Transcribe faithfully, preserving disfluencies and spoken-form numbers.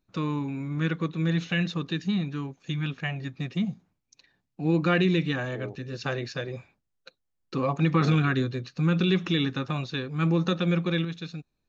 तो मेरे को तो मेरी फ्रेंड्स होती थी, जो फीमेल फ्रेंड जितनी थी, वो गाड़ी लेके आया ओ, करती थी सारी की सारी। तो अपनी पर्सनल गाड़ी होती थी, तो मैं तो लिफ्ट ले लेता था उनसे, मैं बोलता था मेरे को रेलवे स्टेशन